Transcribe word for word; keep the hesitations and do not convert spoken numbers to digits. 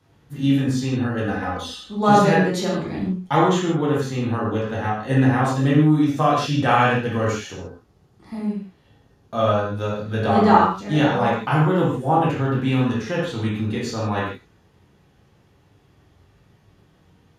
even seen her in the house. Loving had, the children. I wish we would have seen her with the house in the house, and maybe we thought she died at the grocery store. Who? Uh, the the doctor. The doctor. Yeah, like I would have wanted her to be on the trip so we can get some like